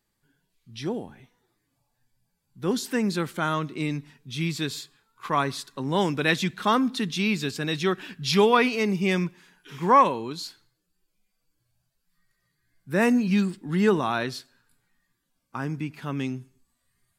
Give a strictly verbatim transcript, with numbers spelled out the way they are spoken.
joy. Those things are found in Jesus Christ alone. But as you come to Jesus and as your joy in Him grows, then you realize, I'm becoming